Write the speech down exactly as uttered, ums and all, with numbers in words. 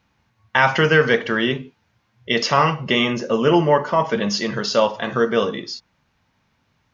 After their victory, Etang gains a little more confidence in herself and her abilities.